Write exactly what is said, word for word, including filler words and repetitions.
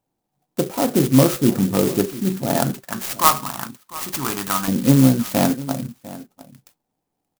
The park is mostly composed of heathland and scrubland situated on an inland sandplain.